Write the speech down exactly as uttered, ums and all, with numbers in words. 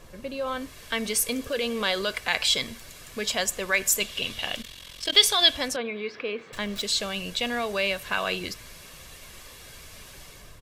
video on. I'm just inputting my look action, which has the right stick gamepad. So this all depends on your use case. I'm just showing a general way of how I use it.